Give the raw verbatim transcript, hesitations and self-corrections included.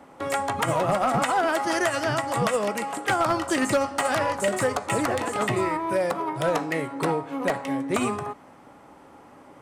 धने को तकदीम